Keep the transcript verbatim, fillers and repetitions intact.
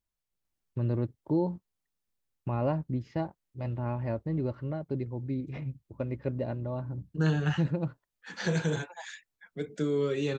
menurutku malah bisa mental health-nya juga kena tuh di hobi bukan di kerjaan doang. Nah. Betul, iya